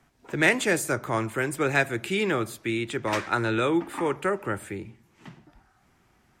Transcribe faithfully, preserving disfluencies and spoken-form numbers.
The Manchester conference will have a keynote speech about analog photography.